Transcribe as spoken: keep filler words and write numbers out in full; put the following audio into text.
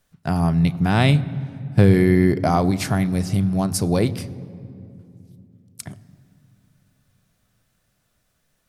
um, Nick May, who uh, we train with him once a week.